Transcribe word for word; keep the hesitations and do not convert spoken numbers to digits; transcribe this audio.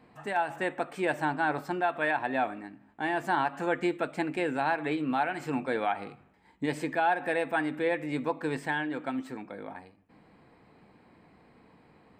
आस्ते आस्ते पखी असां खां रुसंदा पिया हलिया वञनि ऐं असां हथु वठी पखियुनि खे ज़हर ॾेई मारणु शुरू कयो आहे या शिकार करे पंहिंजे पेट जी बुख विसाइण जो कमु शुरू कयो आहे।